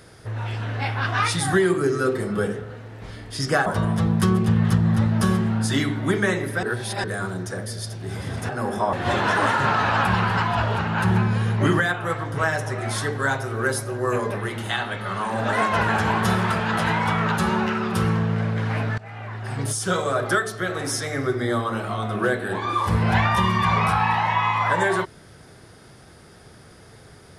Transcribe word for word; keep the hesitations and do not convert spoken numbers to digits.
She's real good looking, but she's got... See, we manufacture shit down in Texas to be no hard. We wrap her up in plastic and ship her out to the rest of the world to wreak havoc on all mankind. So uh, Dierks Bentley's singing with me on on the record, and there's a